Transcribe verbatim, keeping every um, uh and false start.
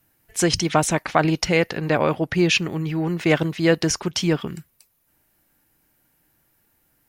sich die Wasserqualität in der Europäischen Union, während wir diskutieren.